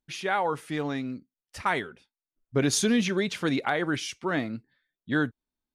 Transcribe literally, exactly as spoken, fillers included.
shower feeling tired. But as soon as you reach for the Irish Spring, you're